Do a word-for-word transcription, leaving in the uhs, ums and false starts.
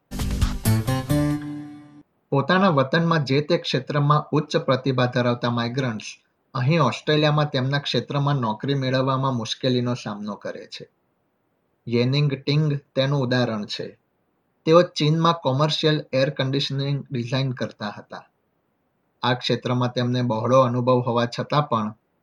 પોતાના વતનમાં જે તે ક્ષેત્રમાં ઉચ્ચ પ્રતિભા ધરાવતા માઇગ્રન્ટ્સ અહીં ઓસ્ટ્રેલિયામાં તેમના ક્ષેત્રમાં નોકરી મેળવવામાં મુશ્કેલીનો સામનો કરે છે. યેનિંગ ટિંગ તેનું ઉદાહરણ છે. તેઓ ચીનમાં કોમર્શિયલ એર કન્ડિશનિંગ ડિઝાઇન કરતા હતા. આ ક્ષેત્રમાં તેમને બહોળો અનુભવ હોવા છતાં પણ